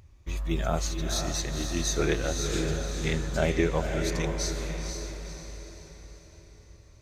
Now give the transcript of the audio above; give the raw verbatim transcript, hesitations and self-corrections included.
We've been asked to cease and desist, so let us uh, in neither of those things.